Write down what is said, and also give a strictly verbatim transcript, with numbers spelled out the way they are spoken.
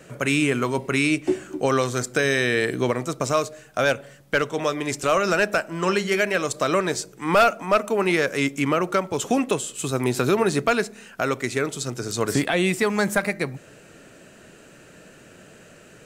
P R I, el logo P R I o los este, gobernantes pasados. A ver, pero como administradores, la neta, no le llegan ni a los talones. Mar, Marco Bonilla y, y Maru Campos juntos, sus administraciones municipales, a lo que hicieron sus antecesores. Sí, ahí hice un mensaje que...